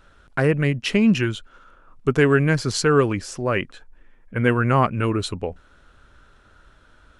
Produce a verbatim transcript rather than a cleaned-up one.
I had made changes, but they were necessarily slight, and they were not noticeable.